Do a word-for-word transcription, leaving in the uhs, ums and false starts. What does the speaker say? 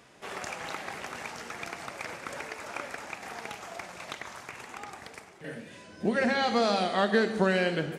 We're going to have uh, our good friend